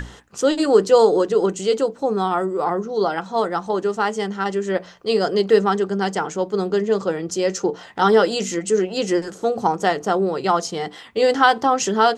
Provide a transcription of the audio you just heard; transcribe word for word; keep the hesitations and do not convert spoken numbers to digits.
所以我就我就我直接就破门而入而入了，然后然后我就发现他就是那个那对方就跟他讲说不能跟任何人接触，然后要一直就是一直疯狂在在问我要钱，因为他当时他